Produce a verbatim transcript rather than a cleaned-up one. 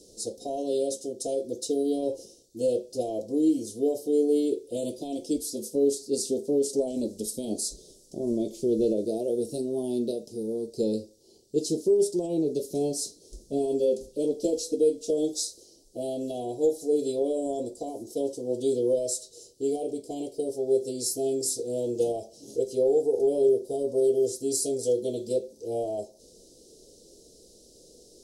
It's a polyester type material that uh, breathes real freely, and it kind of keeps the first, it's your first line of defense. I want to make sure that I got everything lined up here. Okay. It's your first line of defense, and it, it'll catch the big chunks, and uh, hopefully the oil on the cotton filter will do the rest. You got to be kind of careful with these things, and uh, if you over oil your carburetors, these things are going to get uh,